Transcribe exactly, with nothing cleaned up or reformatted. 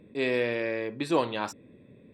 e bisogna